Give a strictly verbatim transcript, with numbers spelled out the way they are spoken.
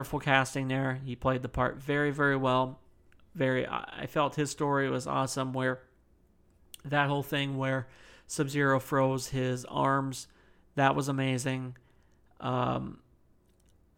wonderful casting there. He played the part very, very well. Very, I felt his story was awesome, where that whole thing where Sub-Zero froze his arms, that was amazing. Um,